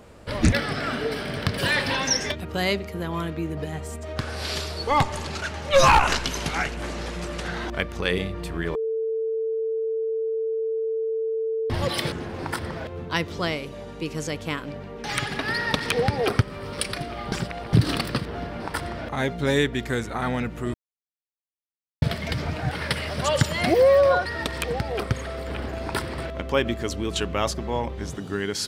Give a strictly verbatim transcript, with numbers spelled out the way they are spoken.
I play because I want to be the best. I play to realize. I play because I can. I play because I want to prove. I play because wheelchair basketball is the greatest.